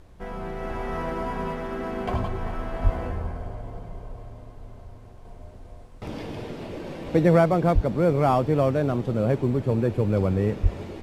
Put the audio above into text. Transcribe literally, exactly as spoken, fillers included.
เป็นอย่างไรบ้างครับกับเรื่องราวที่เราได้นำเสนอให้คุณผู้ชมได้ชมในวันนี้